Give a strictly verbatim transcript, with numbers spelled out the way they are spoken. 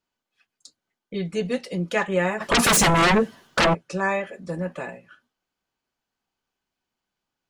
Il débute une carrière professionnelle comme clerc de notaire.